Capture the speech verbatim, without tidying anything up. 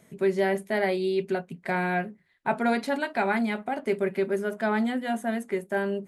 Pues ya estar ahí, platicar, aprovechar la cabaña aparte, porque pues las cabañas ya sabes que están